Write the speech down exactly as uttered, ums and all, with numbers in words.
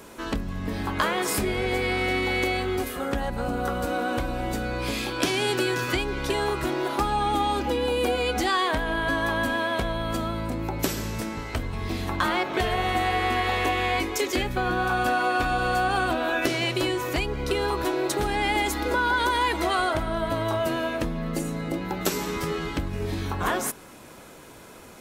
I'll sing forever. If you think you can hold me down, I beg to differ. If you think you can twist my words, I'll